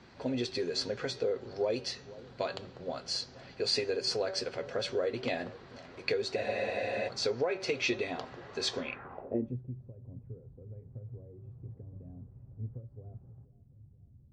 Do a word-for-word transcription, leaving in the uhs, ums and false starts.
Let me just do this. Let me press the right button once. You'll see that it selects it. If I press right again, it goes down. So right takes you down the screen. And it just keeps cycling through. So as I press right, it just keeps going down. And you press left.